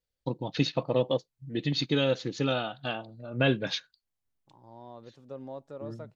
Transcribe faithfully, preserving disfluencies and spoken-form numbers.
ما فيش فقرات اصلا، بتمشي كده سلسله آه، ملبس. اه، بتفضل موطي راسك